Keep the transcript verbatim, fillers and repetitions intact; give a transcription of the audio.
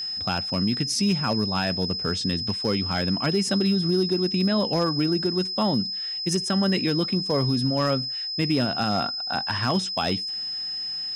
platform, you could see how reliable the person is before you hire them. Are they somebody who's really good with email or really good with phones? Is it someone that you're looking for who's more of maybe a, a, a housewife